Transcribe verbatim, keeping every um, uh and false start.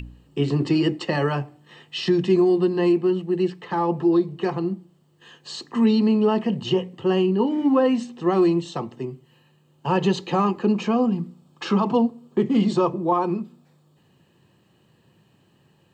Isn't he a terror, shooting all the neighbours with his cowboy gun? Screaming like a jet plane, always throwing something. I just can't control him. Trouble, he's a one.